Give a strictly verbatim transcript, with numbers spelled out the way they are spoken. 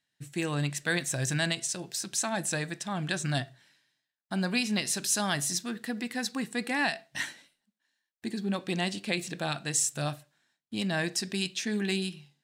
feel and experience those, and then it sort of subsides over time, doesn't it? And the reason it subsides is because we forget, because we're not being educated about this stuff, you know, to be truly